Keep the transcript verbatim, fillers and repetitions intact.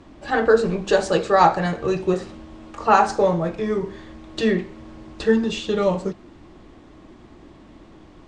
kind of person who just likes rock, and I'm, like with classical I'm like, ew, dude, turn this shit off. Like,